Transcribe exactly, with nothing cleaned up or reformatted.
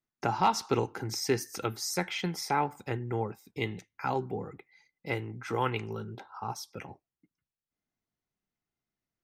The hospital consists of Section South and North in Aalborg and Dronninglund Hospital.